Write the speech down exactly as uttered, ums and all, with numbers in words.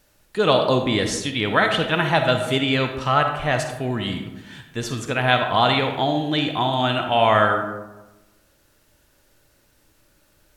Good old O B S Studio. We're actually going to have a video podcast for you. This one's going to have audio only on our